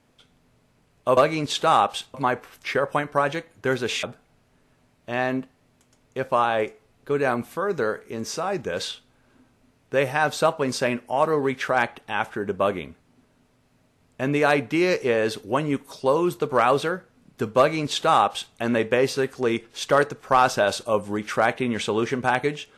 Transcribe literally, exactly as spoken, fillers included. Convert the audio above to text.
debugging stops my SharePoint project. There's a shell, and if I go down further inside this, they have something saying auto retract after debugging. And the idea is when you close the browser, debugging stops, and they basically start the process of retracting your solution package